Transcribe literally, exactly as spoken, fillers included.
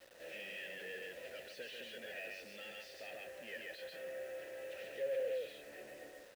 and an obsession that has not stopped yet.